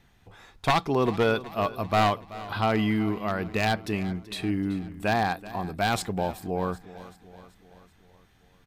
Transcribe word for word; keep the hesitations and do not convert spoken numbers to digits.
Talk a little bit uh, about how you are adapting to that on the basketball floor.